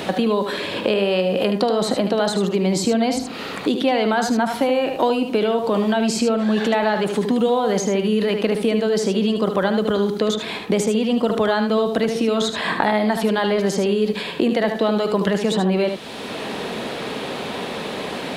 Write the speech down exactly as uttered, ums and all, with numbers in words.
Eh, en, todos, en todas sus dimensiones y que además nace hoy pero con una visión muy clara de futuro, de seguir creciendo, de seguir incorporando productos, de seguir incorporando precios eh, nacionales, de seguir interactuando con precios a nivel